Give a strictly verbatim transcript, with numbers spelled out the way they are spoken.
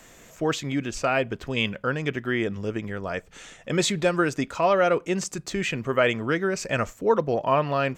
forcing you to decide between earning a degree and living your life. M S U Denver is the Colorado institution providing rigorous and affordable online